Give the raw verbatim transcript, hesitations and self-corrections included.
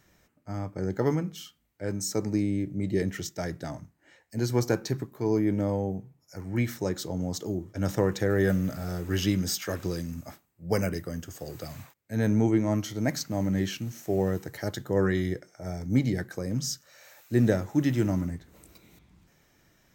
uh, by the government, and suddenly media interest died down. And this was that typical, you know, a reflex almost, oh, an authoritarian uh, regime is struggling. When are they going to fall down? And then moving on to the next nomination for the category uh, media claims. Linda, who did you nominate?